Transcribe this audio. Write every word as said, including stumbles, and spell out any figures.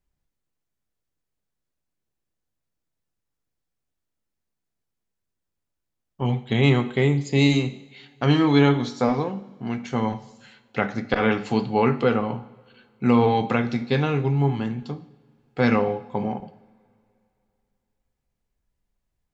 Okey, okey, sí. A mí me hubiera gustado mucho practicar el fútbol, pero lo practiqué en algún momento, pero como